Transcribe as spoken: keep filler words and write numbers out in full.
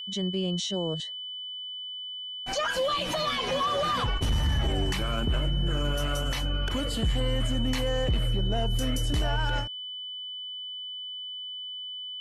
Jin being short. Just wait till I blow up! Oh, nah, nah, nah. Put your hands in the air if you're loving tonight.